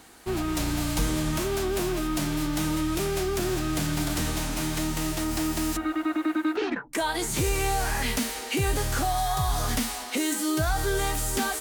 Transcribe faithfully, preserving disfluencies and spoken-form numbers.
God is here, hear the call. His love lifts us